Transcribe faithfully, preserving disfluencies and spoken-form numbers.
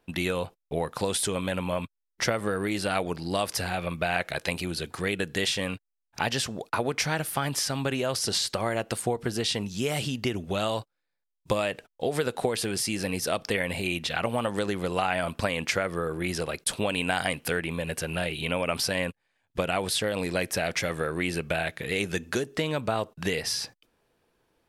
deal or close to a minimum. Trevor Ariza, I would love to have him back. I think he was a great addition. I just, I would try to find somebody else to start at the four position. Yeah, he did well, but over the course of a season, he's up there in age. I don't want to really rely on playing Trevor Ariza like twenty-nine, thirty minutes a night. You know what I'm saying? But I would certainly like to have Trevor Ariza back. Hey, the good thing about this